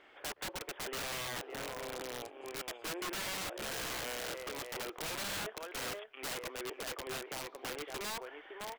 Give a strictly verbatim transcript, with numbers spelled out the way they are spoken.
Exacto, porque salió, salió muy espléndido, eh, fuimos con el Colbert, que es una convivencia buenísimo, buenísimo.